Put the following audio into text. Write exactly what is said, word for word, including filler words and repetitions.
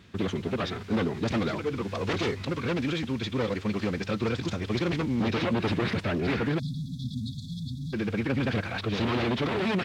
último asunto, ¿qué pasa? Endoleón, ya está endoleado. Estoy preocupado. ¿Por qué? Hombre, porque realmente yo no sé si tu tesitura radiofónica últimamente está a la altura de las circunstancias. Porque es que ahora mismo... Mi tesitura está extraño. Sí, porque es... De pedirte canciones de Ángela Carrasco. Si no, ya he dicho...